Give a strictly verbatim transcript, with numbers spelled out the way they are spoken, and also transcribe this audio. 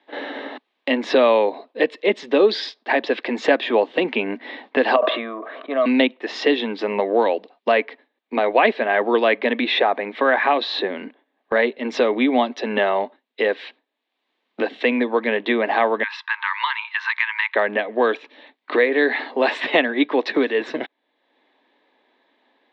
And so it's it's those types of conceptual thinking that helps you, you know, make decisions in the world. Like my wife and I were like going to be shopping for a house soon, right? And so we want to know if the thing that we're going to do and how we're going to spend our money, is it going to make our net worth greater, less than, or equal to it is?